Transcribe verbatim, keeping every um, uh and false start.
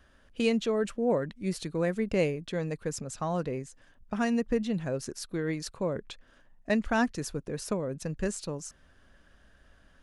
He and George Ward used to go every day during the Christmas holidays behind the pigeon house at Squeery's Court and practice with their swords and pistols.